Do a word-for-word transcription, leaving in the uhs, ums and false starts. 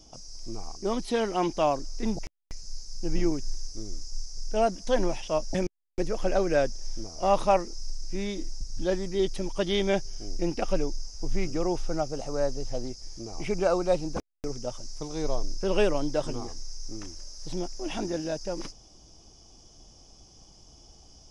نعم. يوم تسير الامطار تنكش البيوت تنوحصى مدوخ الاولاد. نعم. اخر في الذي بيتهم قديمه ينتقلوا وفي جروف هنا في الحوادث هذه. نعم. يشدوا اولاد ينتقلوا جروف داخل في الغيران في الغيران الداخليه. نعم. اسمع والحمد لله تم